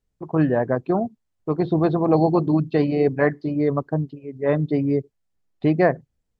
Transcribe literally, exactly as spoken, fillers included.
तो खुल जाएगा। क्यों? क्योंकि सुबह सुबह लोगों को दूध चाहिए, ब्रेड चाहिए, मक्खन चाहिए, जैम चाहिए। ठीक है।